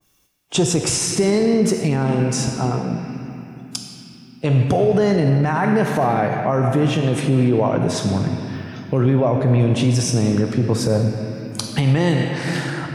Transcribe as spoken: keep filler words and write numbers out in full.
just extend and um, embolden and magnify our vision of who you are this morning. Lord, we welcome you in Jesus' name. Your people said, amen.